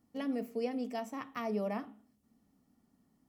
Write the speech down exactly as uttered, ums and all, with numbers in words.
Me fui a mi casa a llorar